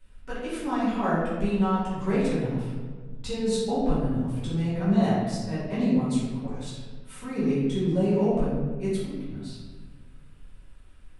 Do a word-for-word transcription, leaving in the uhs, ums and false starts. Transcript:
But if my heart be not great enough, 'tis open enough to make amends at anyone's request, freely to lay open its weakness.